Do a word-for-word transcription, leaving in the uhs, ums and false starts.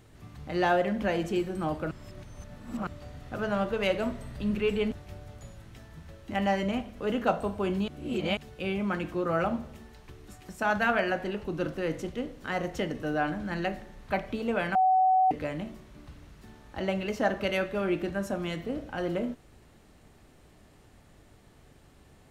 എല്ലാവരും ട്രൈ ചെയ്ത് നോക്കണം. അപ്പോൾ നമുക്ക് വേഗം ഇൻഗ്രീഡിയൻറ്റ്, ഞാനതിന് ഒരു കപ്പ് പൊന്നിനെ ഏഴ് മണിക്കൂറോളം സാദാ വെള്ളത്തിൽ കുതിർത്ത് വെച്ചിട്ട് അരച്ചെടുത്തതാണ്. നല്ല കട്ടിയിൽ വേണം എടുക്കാൻ, അല്ലെങ്കിൽ ശർക്കരയൊക്കെ ഒഴിക്കുന്ന സമയത്ത് അതിൽ